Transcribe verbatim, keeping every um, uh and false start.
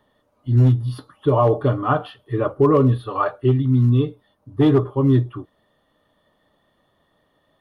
Il n'y disputera aucun match et la Pologne sera éliminée dès le premier tour.